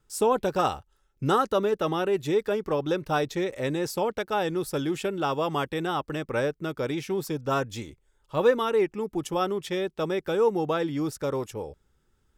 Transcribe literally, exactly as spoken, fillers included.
સો ટકા ના તમે તમારે જે કંઈ પ્રોબ્લેમ થાય છે એને સો ટકા એનું સોલ્યુશન લાવવા માટેના આપણે પ્રયત્ન કરીશું સિદ્ધાર્થજી. હવે મારે એટલું પૂછવાનું છે તમે કયો મોબાઈલ યુઝ કરો છો?